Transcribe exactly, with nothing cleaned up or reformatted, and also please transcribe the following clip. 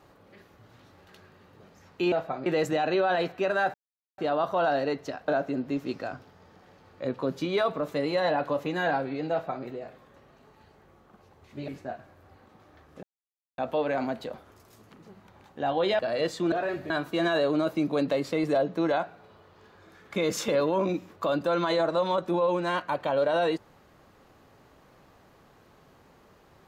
Y desde arriba a la izquierda hacia abajo a la derecha, la científica. El cuchillo procedía de la cocina de la vivienda familiar. La pobre macho. La huella es una anciana de uno cincuenta y seis de altura que, según contó el mayordomo, tuvo una acalorada